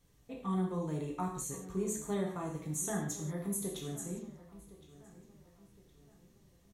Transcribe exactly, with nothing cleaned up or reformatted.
Honorable lady opposite, please clarify the concerns from her constituency.